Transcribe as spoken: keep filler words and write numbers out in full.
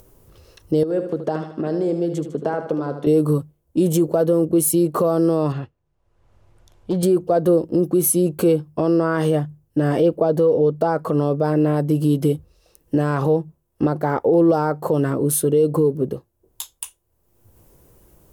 na-ewepụta ma na-emejupụta atụmatụ ego iji kwado nkwụsi ike ọnụ ọha, iji kwado nkwụsi ike ọnụ ahịa na ịkwado uto akụnụba na-adịgide na-ahụ maka ụlọ akụ na usoro ego obodo.